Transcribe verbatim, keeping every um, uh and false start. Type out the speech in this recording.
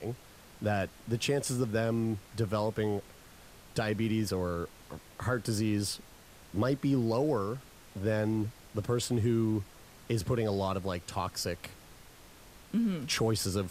that the chances of them developing diabetes or heart disease might be lower than the person who is putting a lot of like toxic mm-hmm. choices of